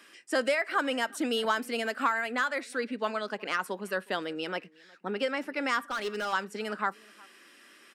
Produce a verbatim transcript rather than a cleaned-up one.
So they're coming up to me while I'm sitting in the car. I'm like, now there's three people. I'm going to look like an asshole because they're filming me. I'm like, let me get my freaking mask on, even though I'm sitting in the car.